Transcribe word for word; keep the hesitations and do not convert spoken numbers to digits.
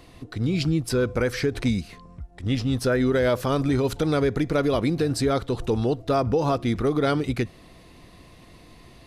Knižnice pre všetkých. Knižnica Juraja Fandliho v Trnave pripravila v intenciách tohto motta bohatý program, i keď